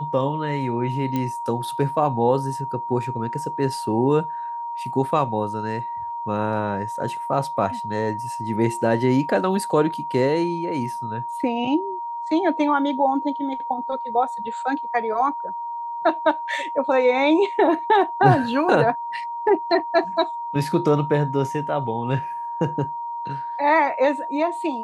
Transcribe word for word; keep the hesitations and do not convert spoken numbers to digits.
tempão, né? E hoje eles estão super famosos. E você fica, poxa, como é que essa pessoa ficou famosa, né? Mas acho que faz parte, né? Dessa diversidade aí, cada um escolhe o que quer e é isso, né? Sim, sim, eu tenho um amigo ontem que me contou que gosta de funk carioca. Eu falei, hein? Jura? Não escutando perto de você tá bom, né? É, e assim,